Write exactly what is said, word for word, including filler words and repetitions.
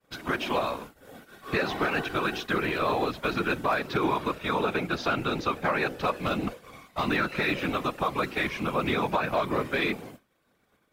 Critchlow. His Greenwich Village studio was visited by two of the few living descendants of Harriet Tubman on the occasion of the publication of a new biography.